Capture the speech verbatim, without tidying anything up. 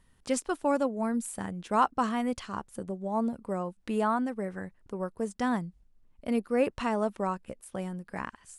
Just before the warm sun dropped behind the tops of the walnut grove beyond the river, the work was done, and a great pile of rockets lay on the grass.